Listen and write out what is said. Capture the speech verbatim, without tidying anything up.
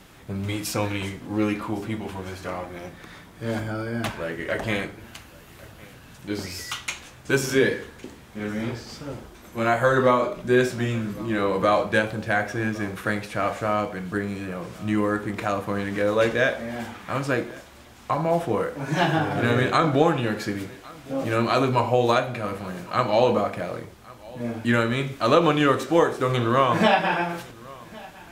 and meet so many really cool people from this job, man. Yeah, hell yeah. Like I can't. This is this is it. You know what I mean? When I heard about this being, you know, about death and taxes and Frank's Chop Shop and bringing, you know, New York and California together like that, yeah. I was like, I'm all for it. You know what I mean? I'm born in New York City. You know, I lived my whole life in California. I'm all about Cali. Yeah. You know what I mean? I love my New York sports, don't get me wrong.